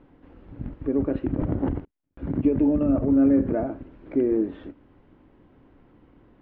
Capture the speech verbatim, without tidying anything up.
pero casi todas. Yo tengo una, una letra que es